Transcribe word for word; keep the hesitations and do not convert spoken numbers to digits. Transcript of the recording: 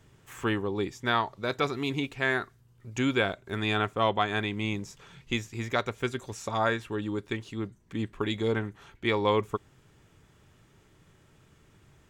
free release. Now, that doesn't mean he can't do that in the N F L by any means. He's he's got the physical size where you would think he would be pretty good and be a load for